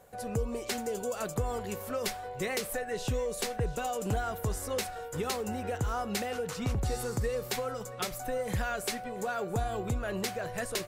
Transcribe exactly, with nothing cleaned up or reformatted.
To know me in the road, I go and reflow. They said the show, so they bow now for souls. Yo nigga, I'm mellow, dream chasers they follow. I'm staying high, sleeping wild, wild with my niggas. Has some